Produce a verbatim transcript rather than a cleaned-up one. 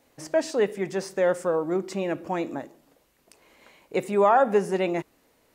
especially if you're just there for a routine appointment. If you are visiting